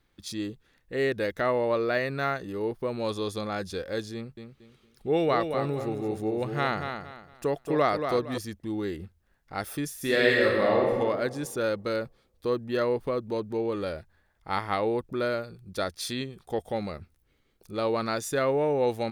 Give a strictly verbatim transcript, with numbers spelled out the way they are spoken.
tsi eye ɖekawɔwɔlae na yewoƒe mɔzɔzɔ la dze edzi. Wowɔ akɔnu vovovowo hã tsɔ klɔa tɔgbizikpuiwoe. Afi siae eʋawo xɔ edzi se be tɔgbiawo ƒe gbɔgbɔwo le ahawo kple dzatsi kɔkɔ me. Le wɔna siawo wɔwɔ vɔ